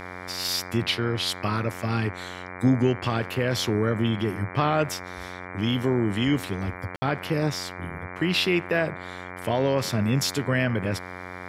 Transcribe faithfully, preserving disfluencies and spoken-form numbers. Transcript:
Stitcher, Spotify, Google Podcasts, or wherever you get your pods. Leave a review if you like the podcast. We would appreciate that. Follow us on Instagram at S